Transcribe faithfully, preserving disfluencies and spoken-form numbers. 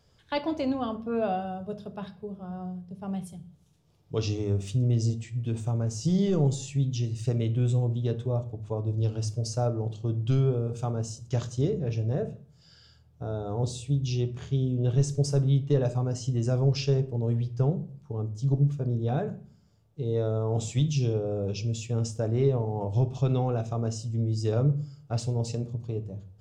Racontez-nous un peu euh, votre parcours euh, de pharmacien. Moi, j'ai fini mes études de pharmacie. Ensuite, j'ai fait mes deux ans obligatoires pour pouvoir devenir responsable entre deux pharmacies de quartier à Genève. Euh, ensuite, j'ai pris une responsabilité à la pharmacie des Avanchets pendant huit ans pour un petit groupe familial. Et euh, ensuite, je, je me suis installé en reprenant la pharmacie du Muséum à son ancienne propriétaire.